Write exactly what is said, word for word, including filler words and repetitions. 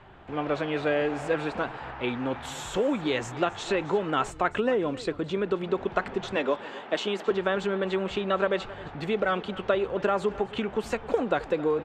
Mam wrażenie, że zewrzeć na... Ej, no co jest? Dlaczego nas tak leją? Przechodzimy do widoku taktycznego. Ja się nie spodziewałem, że my będziemy musieli nadrabiać dwie bramki tutaj od razu po kilku sekundach tego.